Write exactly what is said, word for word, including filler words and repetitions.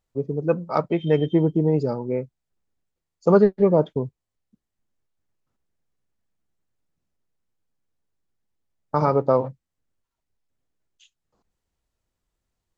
फिर मतलब आप एक नेगेटिविटी में ही जाओगे। समझ रहे हो बात को? हाँ हाँ बताओ।